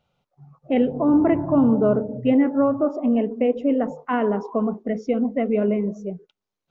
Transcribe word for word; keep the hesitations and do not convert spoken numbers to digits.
El hombre cóndor tiene rotos en el pecho y las alas como expresiones de violencia.